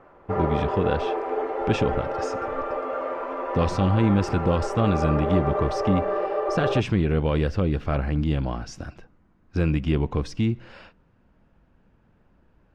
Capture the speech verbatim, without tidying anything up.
به ویژه خودش به شهرت رسیده بود. داستان‌هایی مثل داستان زندگی بوکوفسکی سرچشمه روایت‌های فرهنگی ما هستند. زندگی بوکوفسکی